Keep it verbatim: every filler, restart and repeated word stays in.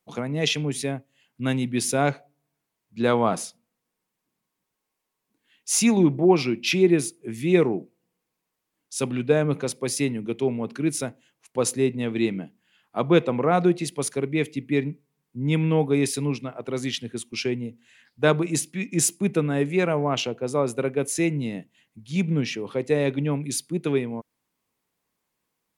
хранящемуся на небесах для вас. Силою Божию через веру, соблюдаемых ко спасению, готовому открыться в последнее время. Об этом радуйтесь, поскорбев теперь немного, если нужно, от различных искушений, дабы испытанная вера ваша оказалась драгоценнее гибнущего, хотя и огнем испытываемого,